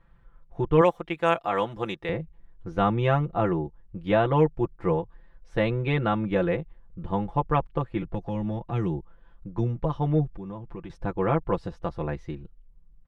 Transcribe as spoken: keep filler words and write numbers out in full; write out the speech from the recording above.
সোতৰ শতিকাৰ আৰম্ভণিতে জাময়াং আৰু গ্যালৰ পুত্ৰ চেংগে নামগ্যালে ধ্বংসপ্ৰাপ্ত শিল্পকৰ্ম আৰু গোম্পাসমূহ পুনঃপ্ৰতিষ্ঠা কৰাৰ প্ৰচেষ্টা চলাইছিল।